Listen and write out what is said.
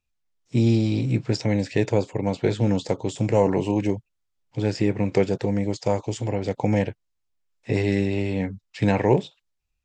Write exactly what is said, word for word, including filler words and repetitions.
Y, y pues también es que de todas formas, pues uno está acostumbrado a lo suyo. O sea, si de pronto ya tu amigo estaba acostumbrado a comer eh, sin arroz,